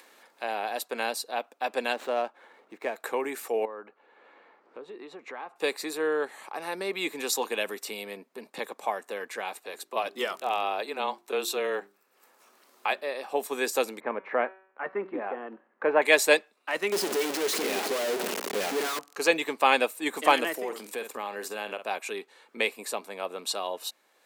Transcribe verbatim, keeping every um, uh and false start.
uh, Espinesa. You've got Cody Ford. Those are, these are draft picks. These are and maybe you can just look at every team and, and pick apart their draft picks. But yeah, uh, you know, those are. I uh, hopefully this doesn't become a trend. I think you yeah. can because I guess that I think it's a dangerous game yeah. to play. Yeah, you know, because then you can find the you can find and the fourth and fifth rounders that end up actually making something of themselves.